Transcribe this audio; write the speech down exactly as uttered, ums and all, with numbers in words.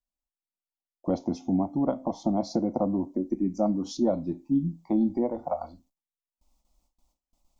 Queste sfumature possono essere tradotte utilizzando sia aggettivi che intere frasi.